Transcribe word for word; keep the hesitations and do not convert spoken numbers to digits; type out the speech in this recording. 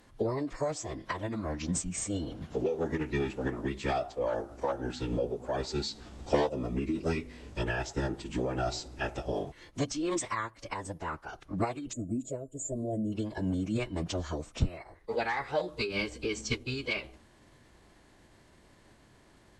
or in person at an emergency scene. But what we're going to do is we're going to reach out to our partners in mobile crisis, call them immediately, and ask them to join us at the home. The teams act as a backup, ready to reach out to someone needing immediate mental health care. What our hope is, is to be that